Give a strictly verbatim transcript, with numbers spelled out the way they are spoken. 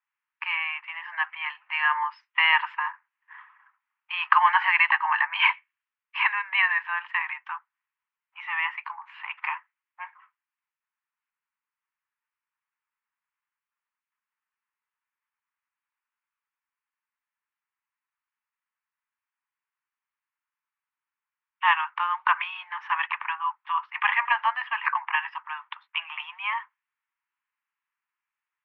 que tienes una piel, digamos, tersa, y como no se agrieta como la mía, que en un día de sol se agrietó y se ve así como seca. Claro, todo un camino, saber qué productos. Y por ejemplo, ¿dónde sueles comprar esos productos? ¿En línea?